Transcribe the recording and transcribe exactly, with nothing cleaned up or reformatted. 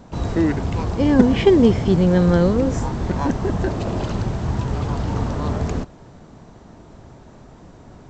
Food. Ew, we shouldn't be feeding them those.